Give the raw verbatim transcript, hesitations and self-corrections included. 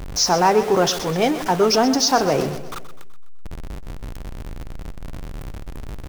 salari corresponent a dos anys de servei.